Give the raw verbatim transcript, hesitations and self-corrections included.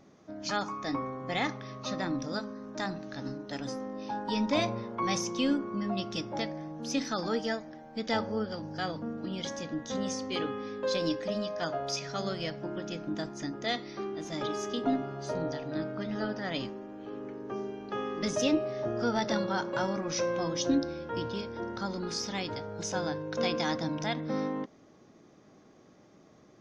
Жалықтан, бірақ шыдамдылық танытқаның дұрыс. Енді Мәскеу мемлекеттік психологиялық педагогикалық университетінің кеңес беру және клиникалық психология факультетінің доценті Зарецкийдің ұсынымдарына көңіл аударайық. Бізден көп адамға ауру жұқпау үшін үйде қалуымыз сұрайды. Мысалы, Қытайда адамдар